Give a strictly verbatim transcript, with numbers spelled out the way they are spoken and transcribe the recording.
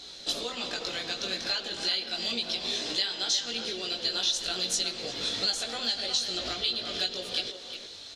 Форма, которая готовит кадры для экономики, для нашего региона, для нашей страны целиком. У нас огромное количество направлений подготовки.